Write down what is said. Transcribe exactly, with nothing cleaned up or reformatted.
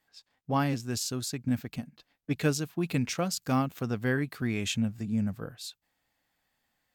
Why is this so significant? Because if we can trust God for the very creation of the universe,